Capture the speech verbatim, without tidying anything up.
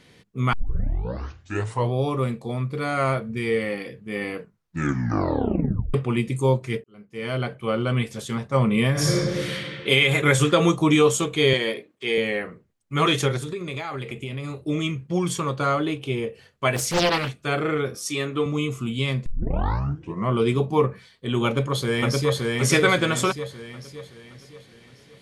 Ma- Estoy a favor o en contra de, de político que plantea la actual administración estadounidense. Eh, resulta muy curioso que, que, mejor dicho, resulta innegable que tienen un impulso notable y que parecieran estar siendo muy influyentes, ¿no? Lo digo por el lugar de procedencia, que ciertamente no solo